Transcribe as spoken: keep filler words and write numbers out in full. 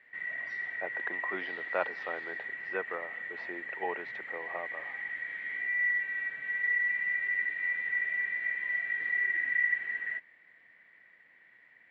At the conclusion of that assignment, Zebra received orders to Pearl Harbor.